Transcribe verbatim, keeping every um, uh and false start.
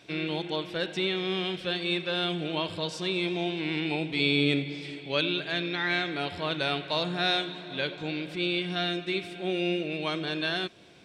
نطفة فإذا هو خصيم مبين والأنعام خلقها لكم فيها دفء ومنافع